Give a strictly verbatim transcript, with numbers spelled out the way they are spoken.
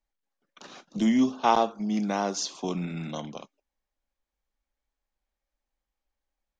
Do you have Mina's phone number?